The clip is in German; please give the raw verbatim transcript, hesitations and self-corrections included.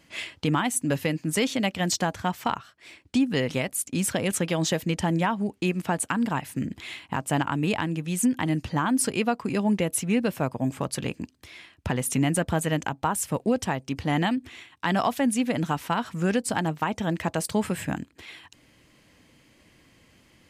Die meisten befinden sich in der Grenzstadt Rafah. Die will jetzt Israels Regierungschef Netanyahu ebenfalls angreifen. Er hat seine Armee angewiesen, einen Plan zur Evakuierung der Zivilbevölkerung vorzulegen. Palästinenserpräsident Abbas verurteilt die Pläne. Eine Offensive in Rafah würde zu einer weiteren Katastrophe führen.